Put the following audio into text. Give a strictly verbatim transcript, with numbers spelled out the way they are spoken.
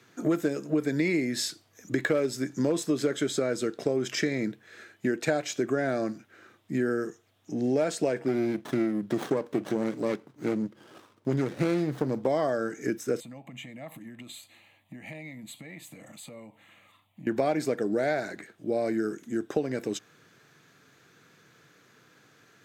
With the, with the knees, because the, most of those exercises are closed chain, you're attached to the ground, you're less likely to disrupt the joint. Like um, when you're hanging from a bar, it's that's an open chain effort. You're just you're hanging in space there. So your body's like a rag while you're you're pulling at those